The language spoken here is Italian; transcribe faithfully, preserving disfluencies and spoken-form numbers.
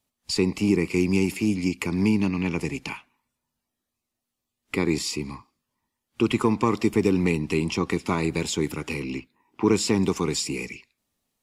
sentire che i miei figli camminano nella verità. Carissimo, tu ti comporti fedelmente in ciò che fai verso i fratelli, pur essendo forestieri.